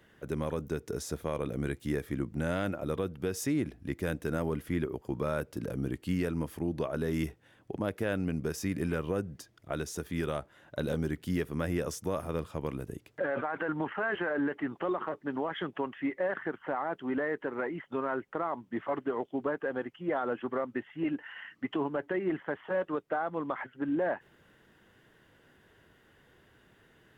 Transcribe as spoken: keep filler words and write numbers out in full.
عندما ردت السفارة الأمريكية في لبنان على رد باسيل اللي كان تناول فيه العقوبات الأمريكية المفروضة عليه، وما كان من باسيل إلا الرد على السفيرة الأمريكية. فما هي أصداء هذا الخبر لديك؟ بعد المفاجأة التي انطلقت من واشنطن في آخر ساعات ولاية الرئيس دونالد ترامب بفرض عقوبات أمريكية على جبران باسيل بتهمتي الفساد والتعامل مع حزب الله،